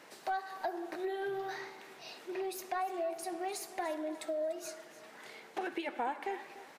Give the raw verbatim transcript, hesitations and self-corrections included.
But a blue, blue Spider-Man, it's a real Spider-Man toys. What about Peter Parker?